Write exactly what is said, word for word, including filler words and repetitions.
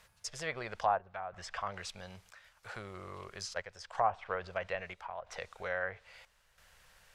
specifically, the plot is about this congressman who is like at this crossroads of identity politic, where